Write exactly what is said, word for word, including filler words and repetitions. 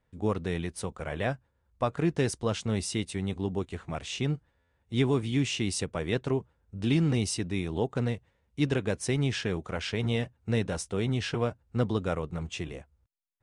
Гордое лицо короля, покрытое сплошной сетью неглубоких морщин, его вьющиеся по ветру длинные седые локоны и драгоценнейшее украшение наидостойнейшего на благородном челе.